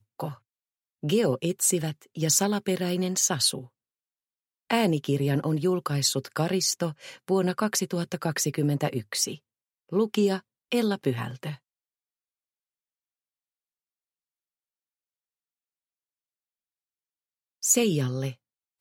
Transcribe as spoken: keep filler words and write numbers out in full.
Ukko. Geoetsivät ja salaperäinen Sasu. Äänikirjan on julkaissut Karisto vuonna kaksituhattakaksikymmentäyksi. Lukija Ella Pyhältö. Seijalle.